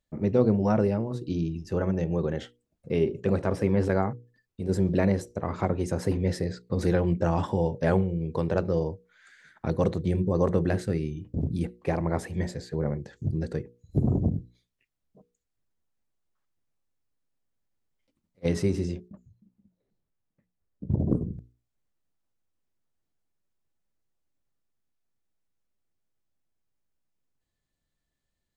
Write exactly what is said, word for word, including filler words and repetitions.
me tengo que mudar, digamos, y seguramente me muevo con ellos. Eh, tengo que estar seis meses acá, y entonces mi plan es trabajar quizás seis meses, conseguir algún trabajo, eh, algún contrato a corto tiempo, a corto plazo, y, y quedarme acá seis meses, seguramente, donde estoy. Eh, sí, sí, sí.